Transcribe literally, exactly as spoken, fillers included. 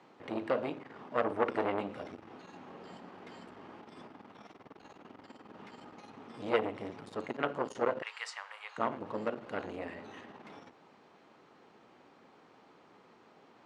T का भी और वुड ग्रेनिंग का भी। ये देखिए दोस्तों कितना खूबसूरत तरीके से हमने ये काम मुकम्मल कर लिया है।